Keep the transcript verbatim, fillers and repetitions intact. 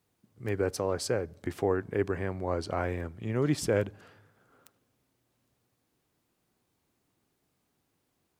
Maybe that's all I said. Before Abraham was, I am. You know what he said?